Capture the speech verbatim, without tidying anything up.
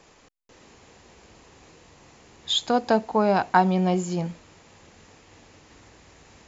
что такое аминазин